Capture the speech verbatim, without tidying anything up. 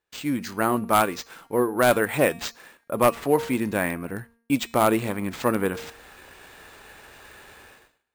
huge round bodies, or rather heads, about four feet in diameter, each body having in front of it a